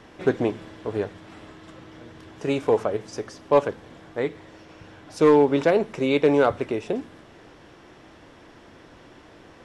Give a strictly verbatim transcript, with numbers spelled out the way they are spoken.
with me over here. three, four, five, six. Perfect, right? So we'll try and create a new application.